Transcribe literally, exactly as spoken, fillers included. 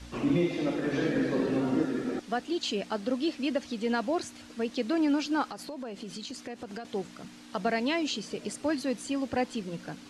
В отличие от других видов единоборств, в айкидо не нужна особая физическая подготовка. Обороняющийся использует силу противника.